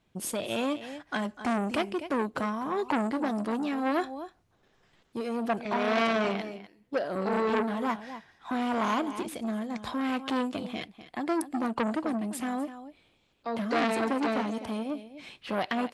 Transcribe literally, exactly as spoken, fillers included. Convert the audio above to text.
Sẽ, ờ, tìm các cái từ có cùng cái vần với nhau á. Ví dụ như vần O chẳng ví dụ em nói là hoa lá thì chị sẽ nói là thoa kim chẳng hạn. Đó, cái vần cùng cái vần đằng sau ấy. Đó, mình sẽ chơi cái trò như thế. Rồi ai